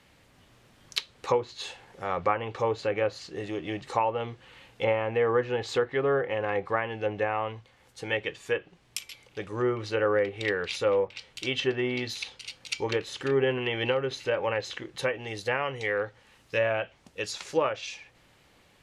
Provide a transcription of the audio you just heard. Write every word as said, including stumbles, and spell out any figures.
posts, uh, binding posts, I guess is what you would call them. And they were originally circular, and I grinded them down to make it fit the grooves that are right here. So each of these will get screwed in, and you notice that when I screw, tighten these down here, that it's flush